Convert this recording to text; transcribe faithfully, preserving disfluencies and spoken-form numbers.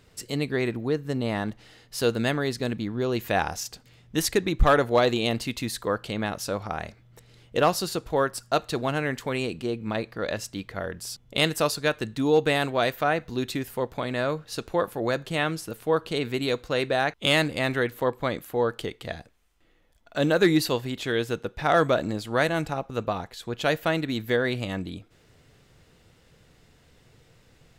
It's integrated with the NAND, so the memory is going to be really fast. This could be part of why the Antutu score came out so high. It also supports up to one hundred twenty-eight gig micro S D cards. And it's also got the dual band Wi-Fi, Bluetooth four point oh, support for webcams, the four K video playback, and Android four point four KitKat. Another useful feature is that the power button is right on top of the box, which I find to be very handy.